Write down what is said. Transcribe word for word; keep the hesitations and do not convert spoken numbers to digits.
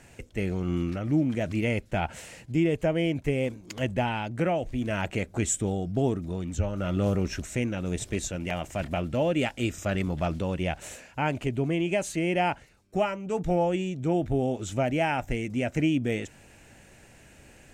Una lunga diretta direttamente da Gropina, che è questo borgo in zona Loro Ciuffenna dove spesso andiamo a far baldoria, e faremo baldoria anche domenica sera, quando poi dopo svariate diatribe